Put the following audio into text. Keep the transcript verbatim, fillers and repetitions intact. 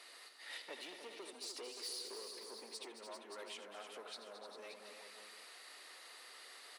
Now, do you think those mistakes or people being steered in the wrong direction or not focusing on one thing